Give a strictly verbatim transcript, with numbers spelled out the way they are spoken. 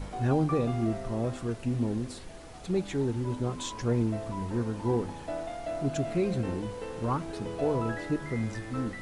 Now and then he would pause for a few moments to make sure that he was not straying from the river gorge, which occasionally rocks and foliage hid from his view.